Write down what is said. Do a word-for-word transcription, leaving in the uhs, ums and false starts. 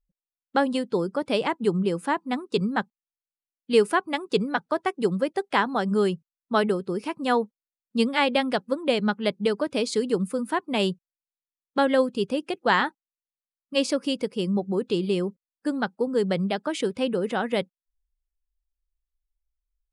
Bao nhiêu tuổi có thể áp dụng liệu pháp nắn chỉnh mặt? Liệu pháp nắn chỉnh mặt có tác dụng với tất cả mọi người, mọi độ tuổi khác nhau. Những ai đang gặp vấn đề mặt lệch đều có thể sử dụng phương pháp này. Bao lâu thì thấy kết quả? Ngay sau khi thực hiện một buổi trị liệu, gương mặt của người bệnh đã có sự thay đổi rõ rệt.